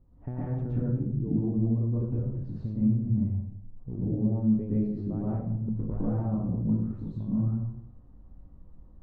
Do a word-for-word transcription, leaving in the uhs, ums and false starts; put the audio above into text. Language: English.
Half turning, the old woman looked up at the same man. Her worn face lightened with the proud and wonderful smile.